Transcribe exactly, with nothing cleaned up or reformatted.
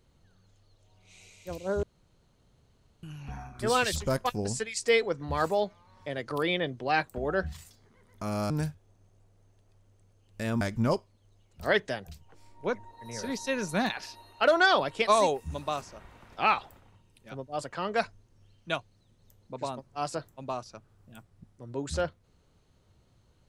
Elon, is the city state with marble and a green and black border? Uh, am nope. All right then. What city state is that? I don't know. I can't oh, see. Oh, Mombasa. Oh. Yeah. Mombasa, Conga? No. Mombasa. Mombasa. Yeah. Mombasa.